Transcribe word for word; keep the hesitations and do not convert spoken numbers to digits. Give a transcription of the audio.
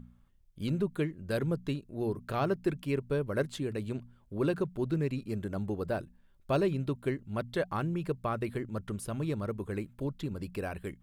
இந்துக்கள் தர்மத்தை ஓர் காலத்திற்கேற்ப வளர்ச்சியடையும் உலகப் பொதுநெறி என்று நம்புவதால், பல இந்துக்கள் மற்ற ஆன்மீகப் பாதைகள் மற்றும் சமய மரபுகளை போற்றி மதிக்கிறார்கள்.